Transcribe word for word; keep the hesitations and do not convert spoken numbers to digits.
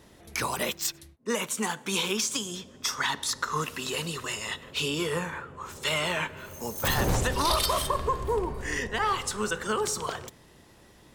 Got it. Let's not be hasty. Traps could be anywhere. Here, or there, or perhaps there. That was a close one.